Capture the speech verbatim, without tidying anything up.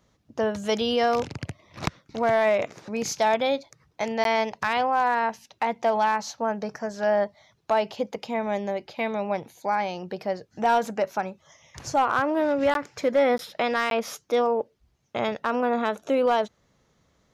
the video where I restarted, and then I laughed at the last one because the bike hit the camera and the camera went flying, because that was a bit funny. So I'm gonna react to this, and I still, and I'm gonna have three lives.